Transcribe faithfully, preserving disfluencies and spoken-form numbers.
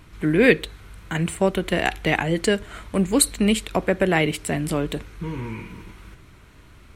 Blöd, antwortete der Alte und wusste nicht, ob er beleidigt sein sollte. Hm.